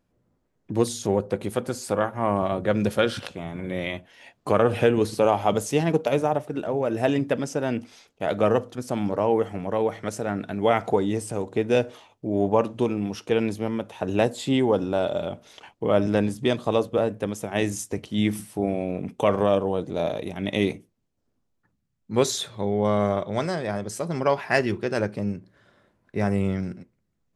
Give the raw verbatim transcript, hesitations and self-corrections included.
بص، هو التكييفات الصراحة جامدة فشخ يعني. قرار حلو الصراحة، بس يعني كنت عايز أعرف كده الأول، هل أنت مثلا يعني جربت مثلا مراوح ومراوح مثلا أنواع كويسة وكده، وبرضه المشكلة نسبيا ما اتحلتش، ولا ولا نسبيا خلاص بقى أنت مثلا عايز تكييف ومقرر، ولا يعني إيه؟ بص، هو هو انا يعني بستخدم مروح عادي وكده، لكن يعني